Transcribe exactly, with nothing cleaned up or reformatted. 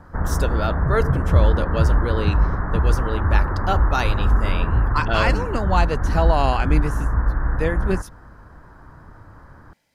stuff about birth control that wasn't really that wasn't really backed up by anything. I, um, I don't know why the tell-all. I mean, this is there was